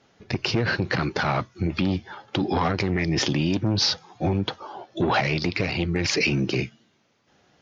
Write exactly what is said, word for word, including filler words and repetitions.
Kirchenkantaten wie »Du Orgel meines Lebens« und »O heiliger Himmelsengel«.